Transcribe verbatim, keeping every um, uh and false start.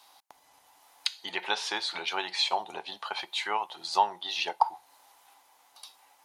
Il est placé sous la juridiction de la ville-préfecture de Zhangjiakou.